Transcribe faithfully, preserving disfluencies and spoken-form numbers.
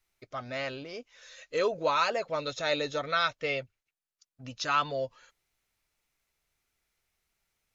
i pannelli, e uguale quando c'hai le giornate, diciamo,